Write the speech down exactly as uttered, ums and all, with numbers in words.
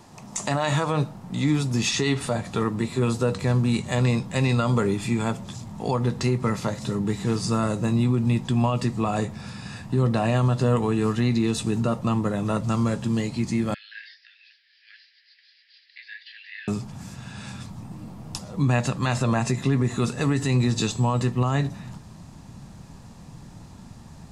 And I haven't used the shape factor because that can be any any number if you have to, or the taper factor, because uh, then you would need to multiply your diameter or your radius with that number and that number to make it even Math mathematically, because everything is just multiplied.